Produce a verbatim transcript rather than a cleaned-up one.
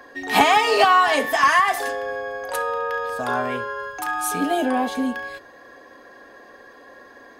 Hey y'all, it's Ash. Sorry. See you later, Ashley.